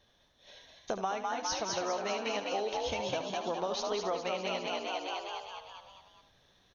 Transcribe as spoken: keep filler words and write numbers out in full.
The migrants from the Romanian Old Kingdom were mostly Romanian.